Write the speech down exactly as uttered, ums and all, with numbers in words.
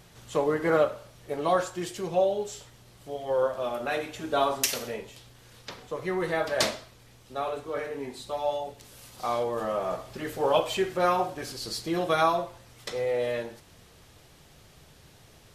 So we're going to enlarge these two holes for uh, ninety-two thousandths of an inch. So here we have that. Now let's go ahead and install our uh, three four upshift valve. This is a steel valve, and